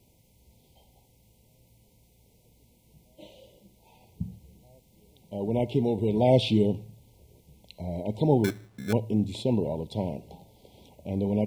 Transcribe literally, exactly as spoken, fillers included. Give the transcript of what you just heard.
Uh, when I came over here last year, uh, I come over in December all the time. And then when I